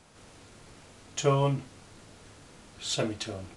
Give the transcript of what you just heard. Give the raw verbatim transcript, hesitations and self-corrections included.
tone, semitone.